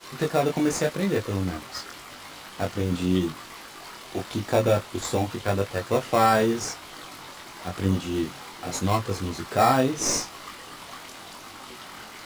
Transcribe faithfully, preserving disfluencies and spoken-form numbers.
O teclado eu comecei a aprender, pelo menos. Aprendi o que cada, o som que cada tecla faz. Aprendi as notas musicais.